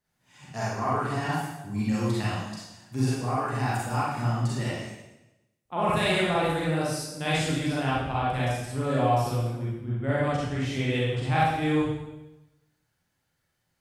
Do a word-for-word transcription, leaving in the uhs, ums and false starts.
At Robert Half, we know talent. Visit robert half dot com today. I want to thank everybody for giving us nice reviews on Apple Podcasts. It's really awesome. We, we very much appreciate it. What you have to do,